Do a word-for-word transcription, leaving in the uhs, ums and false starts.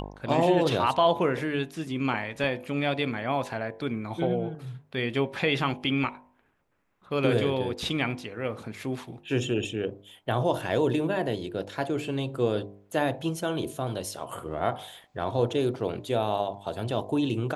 可能是哦，了茶包解。或者是自己买在中药店买药材来炖，然后嗯，对就配上冰嘛，喝了对对，就清凉解热，很舒服。是是是。然后还有另外的一个，它就是那个在冰箱里放的小盒儿，然后这种叫好像叫龟苓